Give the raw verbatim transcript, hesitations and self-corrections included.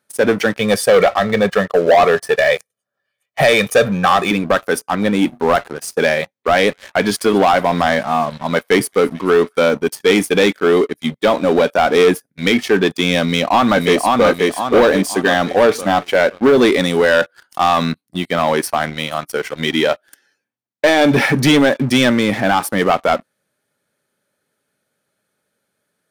instead of drinking a soda, I'm going to drink a water today. Hey, instead of not eating breakfast, I'm going to eat breakfast today, right? I just did a live on my um, on my Facebook group, the, the Today's Today crew. If you don't know what that is, make sure to D M me on my Facebook, on my Facebook or Instagram or Snapchat, really anywhere. Um, you can always find me on social media. And D M, D M me and ask me about that.